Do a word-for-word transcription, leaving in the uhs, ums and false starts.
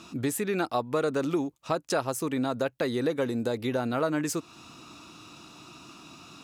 ಬಿಸಿಲಿನ ಅಬ್ಬರದಲ್ಲೂ ಹಚ್ಚ ಹಸುರಿನ ದಟ್ಟ ಎಲೆಗಳಿಂದ ಗಿಡ ನಳನಳಿಸುತ್ತ